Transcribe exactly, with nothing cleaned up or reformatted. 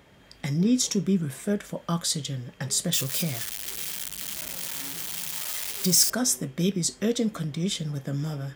and needs to be referred for oxygen and special care. Discuss the baby's urgent condition with the mother